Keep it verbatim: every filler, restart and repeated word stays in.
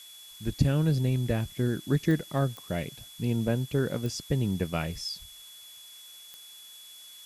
The town is named after Richard Arkwright, the inventor of a spinning device.